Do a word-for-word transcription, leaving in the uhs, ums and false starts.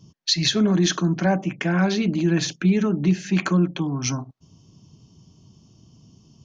Si sono riscontrati casi di respiro difficoltoso.